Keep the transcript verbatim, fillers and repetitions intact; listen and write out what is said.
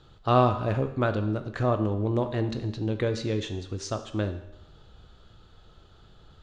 Ah, I hope, madam, that the cardinal will not enter into negotiations with such men.